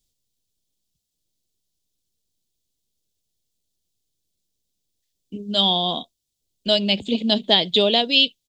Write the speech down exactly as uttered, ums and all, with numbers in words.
No, no, en Netflix no está. Yo la vi,